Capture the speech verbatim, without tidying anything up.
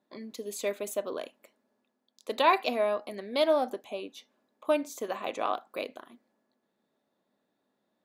to the surface of a lake. The dark arrow in the middle of the page points to the hydraulic grade line.